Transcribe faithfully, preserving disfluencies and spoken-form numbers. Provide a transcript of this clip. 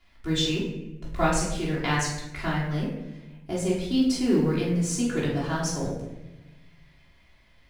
Brigitte, the prosecutor asked kindly, as if he too were in the secret of the household.